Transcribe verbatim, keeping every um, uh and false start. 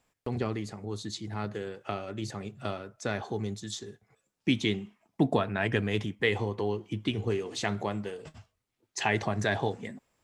宗教立场或是其他的呃立场呃在后面支持，毕竟不管哪一个媒体背后都一定会有相关的财团在后面。